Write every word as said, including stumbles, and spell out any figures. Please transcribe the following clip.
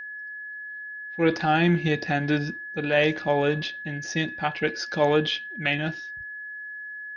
For a time he attended the lay college in Saint Patrick's College, Maynooth.